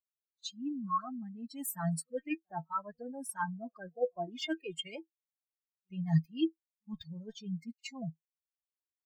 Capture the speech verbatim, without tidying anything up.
ચીનમાં મને જે સાંસ્કૃતિક તફાવતોનો સામનો કરવો પડી શકે છે તેનાથી હું થોડો ચિંતિત છું.